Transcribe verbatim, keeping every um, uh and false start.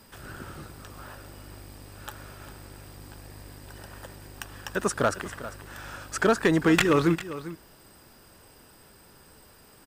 Это с краской. С краской они, по идее, должны...